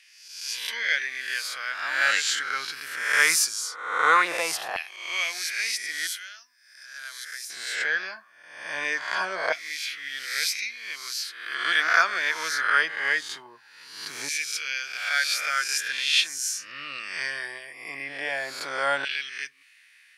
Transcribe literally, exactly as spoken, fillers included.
in India, so I managed to go to different places. Where were you based at? Well, I was based in Israel, and then I was based in Australia, and it kind of got me through university. It was a good income, and it was a great way to, to visit uh, the five-star destinations mm. uh, in India and to learn a little bit